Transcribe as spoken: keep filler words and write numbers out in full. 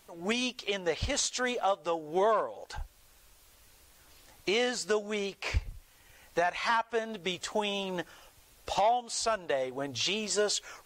week in the history of the world is the week that happened between Palm Sunday, when Jesus